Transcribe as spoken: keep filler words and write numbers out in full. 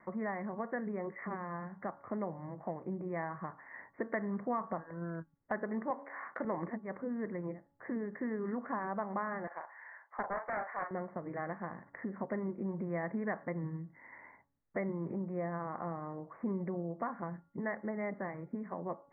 ทีไรเขาก็จะเลี้ยงชากับขนมของอินเดียค่ะ จะเป็นพวกแบบอืมอาจจะเป็นพวกขนมธัญพืชอะไรเงี้ยคือคือลูกค้าบางบ้านนะคะเขาก็จะทานมังสวิรัตินะคะคือเขาเป็นอินเดียที่แบบเป็นเป็นอินเดียเอ่อฮินดูป่ะคะน่าไม่แน่ใจที่เขาแบบ